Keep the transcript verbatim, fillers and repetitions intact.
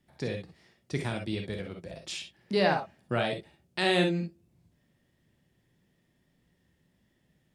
to to kind of be a bit of a bitch. Yeah. Right? And